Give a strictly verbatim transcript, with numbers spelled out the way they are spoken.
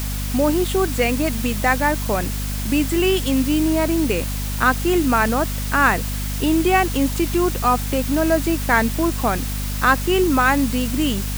ᱢᱚᱦᱤᱥᱩᱨ ᱡᱮᱜᱮᱫ ᱵᱤᱨᱫᱟᱹᱜᱟᱲ ᱠᱷᱚᱱ ᱵᱤᱡᱽᱞᱤ ᱤᱧᱡᱤᱱᱤᱭᱟᱨᱤᱝ ᱨᱮ ᱟᱹᱠᱤᱞ ᱢᱟᱱᱚᱛ ᱟᱨ Indian institute of technology Kanpur ᱠᱷᱚᱱ ᱟᱹᱠᱤᱞ ᱢᱟᱹᱱ ᱰᱤᱜᱽᱨᱤᱭ